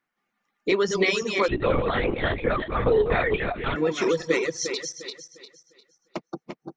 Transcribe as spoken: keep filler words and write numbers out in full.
It was named for the overlying area of Coal Area on which it was based.